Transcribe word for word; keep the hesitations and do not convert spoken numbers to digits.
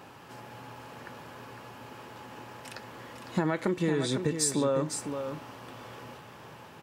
Yeah, my computer's, yeah, my computer's a bit slow. A bit slow.